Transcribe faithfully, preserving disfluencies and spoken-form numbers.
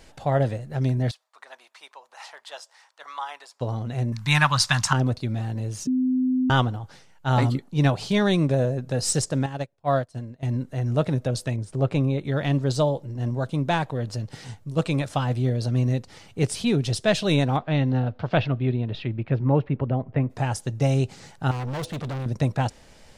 part of it. I mean, there's going to be people that are just, their mind is blown, and being able to spend time with you, man, is phenomenal. Um, Thank you. You know, hearing the the systematic parts and, and, and looking at those things, looking at your end result and then working backwards and looking at five years. I mean, it it's huge, especially in our in the professional beauty industry, because most people don't think past the day. Uh, most people don't even think past